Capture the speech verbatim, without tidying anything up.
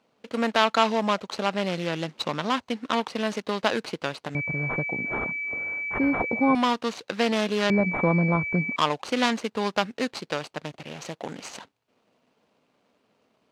Kymmentä alkaa huomautuksella veneilijöille Suomenlahti aluksi länsituulta yksitoista metriä sekunnissa. Siis huomautus veneilijöille Suomenlahti aluksi länsituulta yksitoista metriä sekunnissa.